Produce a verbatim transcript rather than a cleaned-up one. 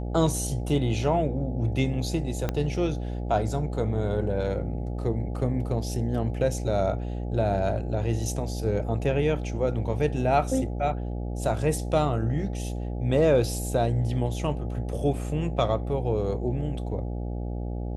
inciter les gens ou ou dénoncer des certaines choses. Par exemple, comme, heu, le comme comme quand s'est mis en place la la la résistance, heu, intérieure, tu vois? Donc en fait, l'art, c'est Oui. pas ça reste pas un luxe, mais heu, ça a une dimension un peu plus profonde par rapport, heu, au monde, quoi.